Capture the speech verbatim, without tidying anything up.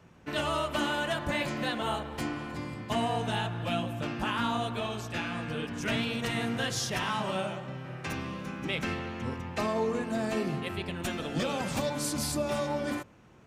Over to pick them up. All that wealth and power goes down the drain in the shower. Mick, oh Renee, if you can remember the words. Your hopes are so